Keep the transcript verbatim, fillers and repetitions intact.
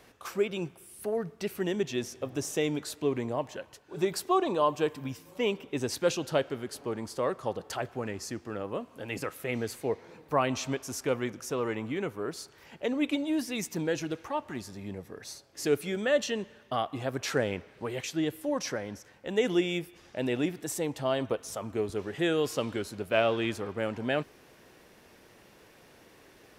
creating four different images of the same exploding object. The exploding object, we think, is a special type of exploding star called a Type one A supernova, and these are famous for Brian Schmidt's discovery of the accelerating universe, and we can use these to measure the properties of the universe. So if you imagine uh, you have a train, well, you actually have four trains, and they leave, and they leave at the same time, but some goes over hills, some goes through the valleys or around a mountain.